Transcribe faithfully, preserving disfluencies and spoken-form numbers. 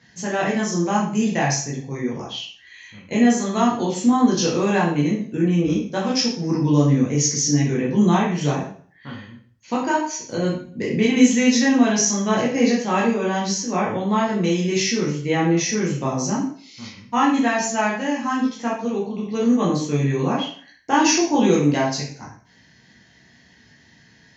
Mesela en azından dil dersleri koyuyorlar. En azından Osmanlıca öğrenmenin önemi daha çok vurgulanıyor eskisine göre. Bunlar güzel. Fakat benim izleyicilerim arasında epeyce tarih öğrencisi var. Onlarla mailleşiyoruz, D M'leşiyoruz bazen. Hangi derslerde hangi kitapları okuduklarını bana söylüyorlar. Ben şok oluyorum gerçekten.